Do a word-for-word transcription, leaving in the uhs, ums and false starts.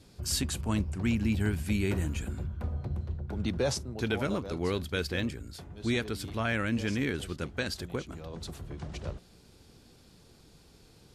six point three liter V eight engine. To develop the world's best engines, we have to supply our engineers with the best equipment.